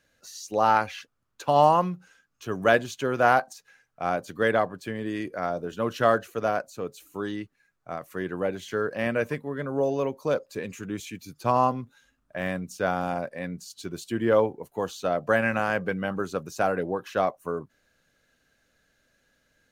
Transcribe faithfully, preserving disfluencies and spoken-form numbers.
slash Tom to register that. Uh, it's a great opportunity. Uh, there's no charge for that, so it's free uh, for you to register. And I think we're going to roll a little clip to introduce you to Tom and uh, and to the studio. Of course, uh, Brandon and I have been members of the Saturday Workshop for